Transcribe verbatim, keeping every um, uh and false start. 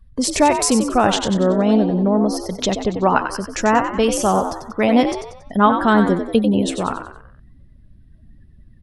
This track seemed crushed under a rain of enormous ejected rocks of trap, basalt, granite, and all kinds of igneous rock.